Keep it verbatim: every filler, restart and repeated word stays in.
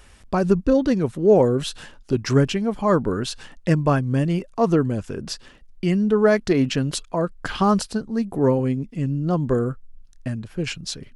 by the building of wharves, the dredging of harbors, and by many other methods. Indirect agents are constantly growing in number and efficiency.